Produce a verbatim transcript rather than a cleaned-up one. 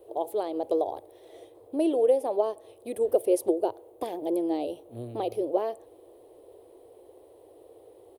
ออฟไลน์มาตลอดไม่รู้ด้วยซ้ำว่า YouTube กับ Facebook อะต่างกันยังไงหมายถึงว่า